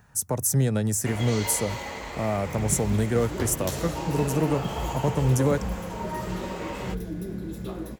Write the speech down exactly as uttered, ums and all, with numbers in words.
спортсмены, они соревнуются, а, там, условно, на игровых приставках друг с другом, а потом надевают